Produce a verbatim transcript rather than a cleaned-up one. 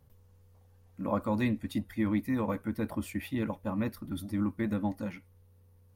Leur accorder une petite priorité aurait peut-être suffi à leur permettre de se développer davantage.